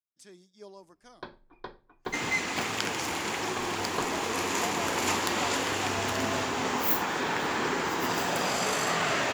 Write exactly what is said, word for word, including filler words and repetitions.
until you'll overcome.